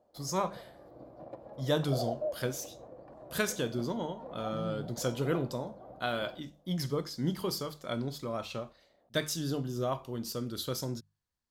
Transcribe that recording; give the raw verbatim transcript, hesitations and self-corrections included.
tout ça, il y a deux ans, presque. Presque il y a deux ans, hein, euh, donc ça a duré longtemps. Euh, Xbox, Microsoft annonce leur achat d'Activision Blizzard pour une somme de soixante-dix